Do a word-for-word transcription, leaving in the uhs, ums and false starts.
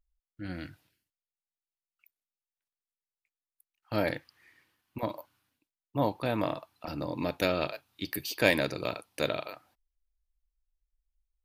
うん。はい。まあ、まあ、岡山、あの、また行く機会などがあったら、